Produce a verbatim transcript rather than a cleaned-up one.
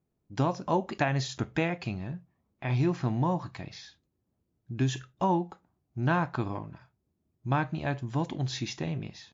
dat ook tijdens beperkingen er heel veel mogelijk is. Dus ook na corona. Maakt niet uit wat ons systeem is.